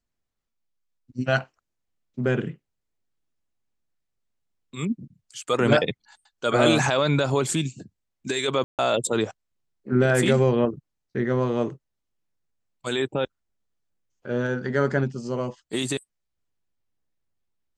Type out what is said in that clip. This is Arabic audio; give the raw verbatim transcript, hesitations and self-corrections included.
لا. بري. مم؟ مش بر لا. مائي. طب هل اه. الحيوان ده هو الفيل؟ ده إجابة بقى صريحة. لا، الفيل؟ إجابة غلط. إجابة غلط. ولا إيه طيب؟ آه الإجابة كانت الزرافة. إيه تاني؟